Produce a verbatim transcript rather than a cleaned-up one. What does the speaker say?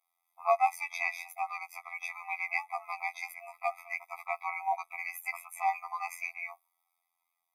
Вода все чаще становится ключевым элементом многочисленных конфликтов, которые могут привести к социальному насилию.